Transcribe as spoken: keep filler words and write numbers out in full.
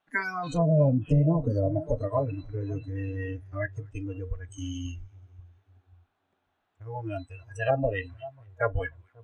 Delantero, que llevamos cuatro goles, no creo yo que... A ver qué tengo yo por aquí. Luego delantero. A llegar Moreno, está bueno.